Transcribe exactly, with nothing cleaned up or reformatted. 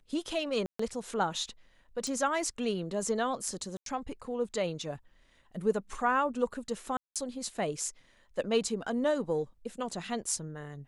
He came in a little flushed, but his eyes gleamed as in answer to the trumpet call of danger, and with a proud look of defiance on his face that made him a noble, if not a handsome man.